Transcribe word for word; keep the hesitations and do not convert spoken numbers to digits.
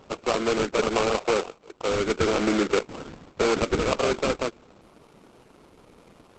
actualmente en el tema de los juegos, cada vez que tenga un límite, tengo que aprovechar esta